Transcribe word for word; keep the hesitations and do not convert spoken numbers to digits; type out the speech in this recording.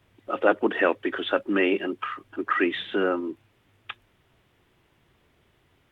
that would help, because that may inc- increase um,